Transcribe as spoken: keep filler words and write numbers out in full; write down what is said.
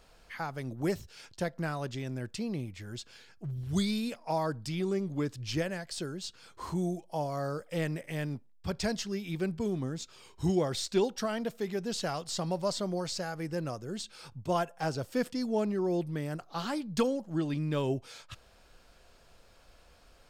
having with technology and their teenagers. We are dealing with Gen Xers who are, and, and potentially even boomers who are still trying to figure this out. Some of us are more savvy than others, but as a fifty-one year old man, I don't really know